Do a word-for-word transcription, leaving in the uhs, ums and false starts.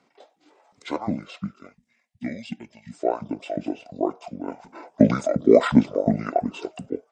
Generally speaking, those who find themselves as right to live believe abortion is morally unacceptable.